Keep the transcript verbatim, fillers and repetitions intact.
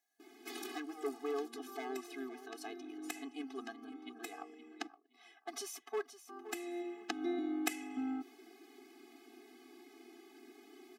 and with the will to follow through with those ideas and implement them in reality. And to support, to support.